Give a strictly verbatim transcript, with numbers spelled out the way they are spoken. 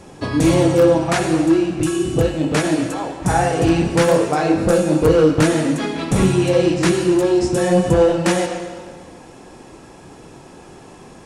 Me and Lil Mikey, we be fucking burning. High E four like fucking Bugs Bunny. P A G, we stand for nothing.